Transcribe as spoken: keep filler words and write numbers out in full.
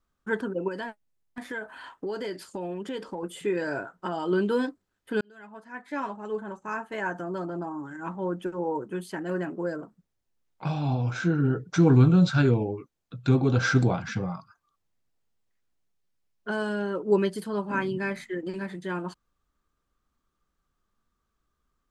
不是特别贵，但但是我得从这头去呃伦敦，去伦敦，然后它这样的话，路上的花费啊等等等等，然后就就显得有点贵了。哦，是只有伦敦才有德国的使馆是吧？呃，我没记错的话，应该是应该是这样的。